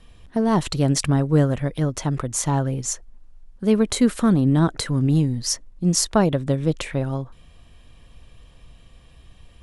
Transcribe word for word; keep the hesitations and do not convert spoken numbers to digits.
I laughed against my will at her ill-tempered sallies. They were too funny not to amuse, in spite of their vitriol.